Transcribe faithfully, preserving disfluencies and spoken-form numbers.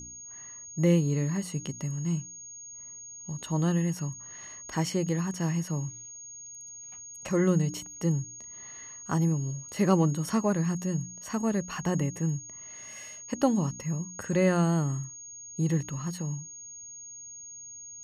내 일을 할 수 있기 때문에 어, 전화를 해서 다시 얘기를 하자 해서 결론을 짓든 아니면 뭐 제가 먼저 사과를 하든 사과를 받아내든 했던 것 같아요. 그래야 일을 또 하죠.